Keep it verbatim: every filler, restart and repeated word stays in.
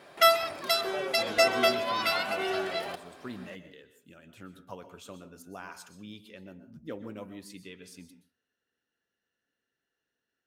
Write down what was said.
was pretty negative, you know, in terms of public persona this last week, and then you know win over U C Davis seems